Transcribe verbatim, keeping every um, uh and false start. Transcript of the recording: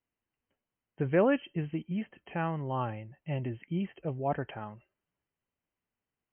The village is the east town line and is east of Watertown.